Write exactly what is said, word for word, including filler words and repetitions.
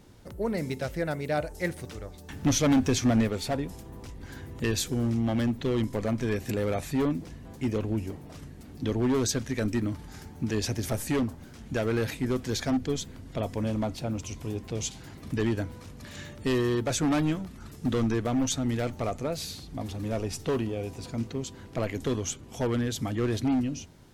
Una invitación a mirar el futuro. No solamente es un aniversario, es un momento importante de celebración y de orgullo. De orgullo de ser tricantino, de satisfacción de haber elegido Tres Cantos para poner en marcha nuestros proyectos de vida. Eh, va a ser un año donde vamos a mirar para atrás, vamos a mirar la historia de Tres Cantos para que todos, jóvenes, mayores, niños,